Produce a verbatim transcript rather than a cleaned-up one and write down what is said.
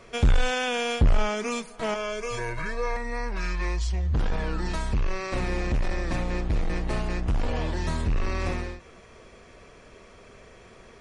Carus, carus. La vida, la vida es un carrusel.